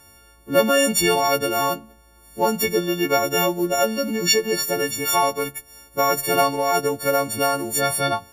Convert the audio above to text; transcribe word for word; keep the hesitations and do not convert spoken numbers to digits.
لما ينتهي وعد الآن وانتقل للي بعده ولعل ابني وشبي يختلج في خاطرك بعد كلام وعد وكلام فلان وجا فلان.